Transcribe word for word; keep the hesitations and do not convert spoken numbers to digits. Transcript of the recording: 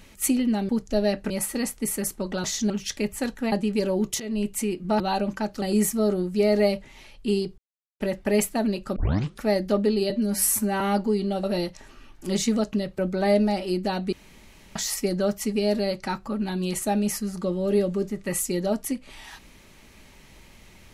Cilj nam puteve je sresti se s poglašeničke crkve, radi vjeroučenici Bavarom katolika na izvoru vjere i pred predstavnikom crkve dobili jednu snagu i nove životne probleme i da bi svjedoci vjere, kako nam je sam Isus govorio, budite svjedoci.